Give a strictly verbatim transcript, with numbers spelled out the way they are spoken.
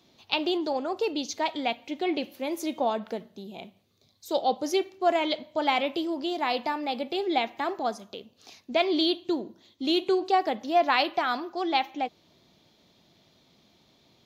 And in दोनों के बीच का इलेक्ट्रिकल डिफरेंस रिकॉर्ड करती है. सो ऑपोजिट पोलैरिटी होगी, right arm negative, left arm positive. Then lead to, lead to क्या करती है, राइट आर्म को लेफ्ट लेग